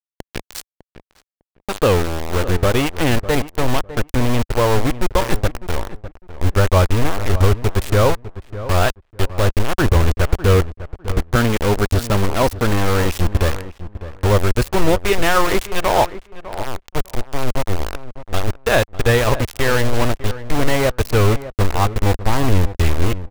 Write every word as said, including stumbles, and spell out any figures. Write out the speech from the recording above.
Hello, everybody, and thanks so much for tuning in to our weekly bonus episode. I'm Greg Audino, your host of the show, but just like in every bonus episode, I'm turning it over to someone else for narration today. However, this one won't be a narration at all. Uh, instead, today I'll be sharing one of the Q and A episodes from Optimal Finance Daily